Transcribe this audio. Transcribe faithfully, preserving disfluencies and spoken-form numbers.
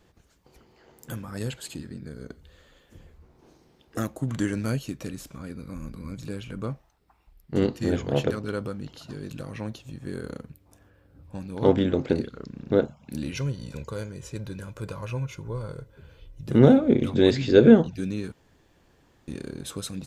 un mariage, parce qu'il y avait une, un couple de jeunes mariés qui était allé se marier dans un, dans un village là-bas, qui Mmh, était ouais, je me rappelle. originaire de là-bas, mais qui avait de l'argent, qui vivait euh, en En Europe. ville, en pleine. Et euh, Ouais. les gens, ils ont quand même essayé de donner un peu d'argent, tu vois. euh, Ils Ouais, donnaient, ouais, ils genre, donnaient ce qu'ils avaient, ils, hein. ils donnaient euh, soixante-dix